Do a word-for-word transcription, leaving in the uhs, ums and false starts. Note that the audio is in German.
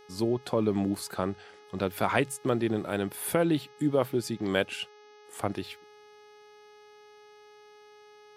so tolle Moves kann. Und dann verheizt man den in einem völlig überflüssigen Match. Fand ich